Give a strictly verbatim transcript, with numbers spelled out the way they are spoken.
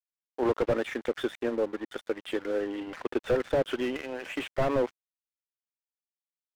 ulokowane w Świętokrzyskiem, bo byli przedstawiciele i huty Celsa, czyli Hiszpanów.